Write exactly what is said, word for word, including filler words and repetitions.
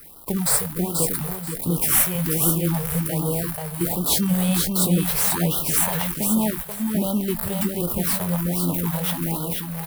como segunda notícia de Julien Montagnier de continuer son métissage, même les plus durs et personnels ne durera jamais.